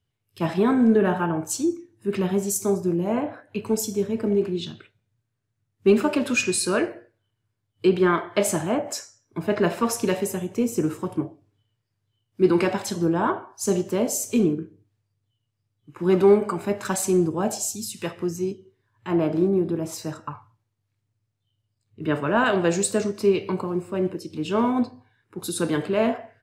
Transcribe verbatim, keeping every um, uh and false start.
car rien ne la ralentit vu que la résistance de l'air est considérée comme négligeable. Mais une fois qu'elle touche le sol, eh bien, elle s'arrête. En fait, la force qui l'a fait s'arrêter, c'est le frottement. Mais donc, à partir de là, sa vitesse est nulle. On pourrait donc, en fait, tracer une droite ici, superposée à la ligne de la sphère A. Et bien voilà, on va juste ajouter encore une fois une petite légende, pour que ce soit bien clair.